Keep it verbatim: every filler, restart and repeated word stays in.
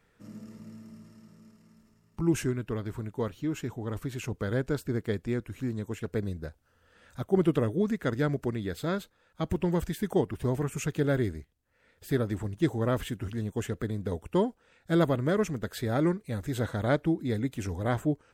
Πλούσιο είναι το ραδιοφωνικό αρχείο σε ηχογραφήσεις οπερέτας τη δεκαετία του χίλια εννιακόσια πενήντα. Ακούμε το τραγούδι «Καρδιά μου πονεί για σας» από τον βαφτιστικό του Θεόφραστου Σακελαρίδη. Στη ραδιοφωνική ηχογράφηση του χίλια εννιακόσια πενήντα οκτώ έλαβαν μέρος μεταξύ άλλων η Ανθή Ζαχαράτου, η Αλίκη Ζωγράφου,